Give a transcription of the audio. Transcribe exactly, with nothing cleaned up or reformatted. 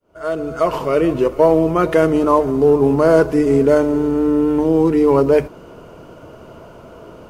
أن أخرج قومك من الظلمات إلى النور وذكر